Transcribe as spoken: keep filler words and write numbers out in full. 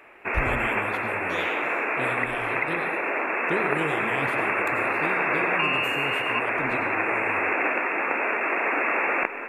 plenty in this movie. And uh, they're, they're really nasty because they, they're one of the first weapons of war